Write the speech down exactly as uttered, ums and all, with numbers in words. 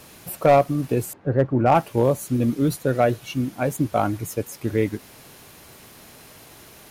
Aufgaben des Regulators sind im österreichischen Eisenbahngesetz geregelt.